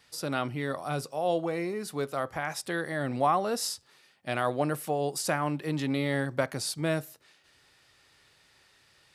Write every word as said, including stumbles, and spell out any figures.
And I'm here, as always, with our pastor, Aaron Wallace, and our wonderful sound engineer, Becca Smith.